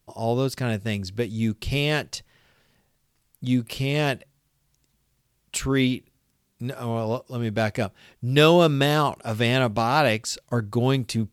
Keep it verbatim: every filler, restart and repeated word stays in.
all those kind of things. But you can't, you can't treat, no, well, let me back up. No amount of antibiotics are going to